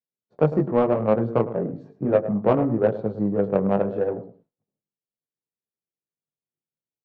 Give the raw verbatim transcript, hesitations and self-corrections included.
Està situada al nord-est del país i la componen diverses illes del mar Egeu.